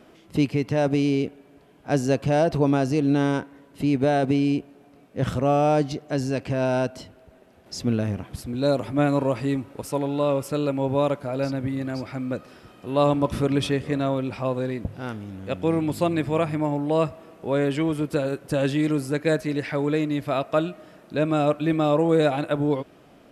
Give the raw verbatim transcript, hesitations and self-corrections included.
في كتاب الزكاة، وما زلنا في باب إخراج الزكاة. بسم الله الرحمن بسم الله الرحمن الرحيم، وصلى الله وسلم وبارك على نبينا محمد. اللهم اغفر لشيخنا وللحاضرين. آمين. يقول المصنف رحمه الله: ويجوز تعجيل الزكاة لحولين فأقل لما لما روي عن أبو